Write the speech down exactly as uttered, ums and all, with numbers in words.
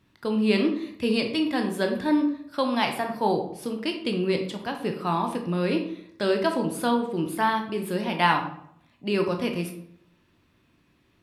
Cống hiến thể hiện tinh thần dấn thân, không ngại gian khổ, xung kích tình nguyện trong các việc khó, việc mới, tới các vùng sâu, vùng xa, biên giới hải đảo. Điều có thể thấy